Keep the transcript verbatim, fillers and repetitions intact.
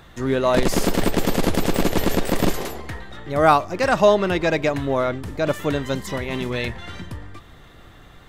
Realize. Yeah, we're out. I got a home and I gotta get more. I got a full inventory anyway.